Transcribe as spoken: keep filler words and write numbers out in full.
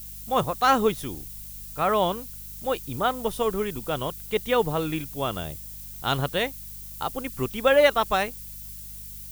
মই হতাশ হৈছোঁ কাৰণ মই ইমান বছৰ ধৰি দোকানত কেতিয়াও ভাল ডিল পোৱা নাই, আনহাতে আপুনি প্ৰতিবাৰেই এটা পায়।